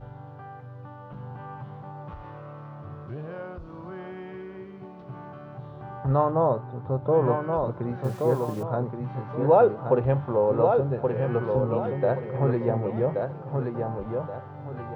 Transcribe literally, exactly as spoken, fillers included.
No, no, todo, todo lo, no, lo que dice es cierto, Johan. Igual, por ejemplo, la opción de, por ejemplo, la opción de militar, ¿cómo le llamo yo? ¿Cómo le llamo yo?